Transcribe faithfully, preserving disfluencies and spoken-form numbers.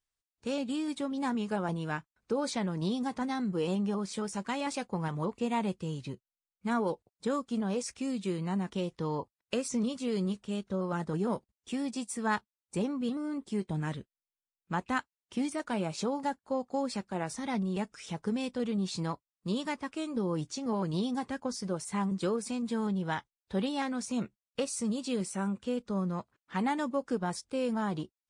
停留所南側には、同社の新潟南部営業所酒屋車庫が設けられている。なお、上記の エスきゅうじゅうなな 系統、エスにじゅうに 系統は土曜、休日は全便運休となる。また、旧酒屋小学校校舎からさらに約ひゃくメートル西の新潟県道いち号新潟小須戸三条線上には、鳥屋の線 エスにじゅうさん 系統の花の牧バス停があり、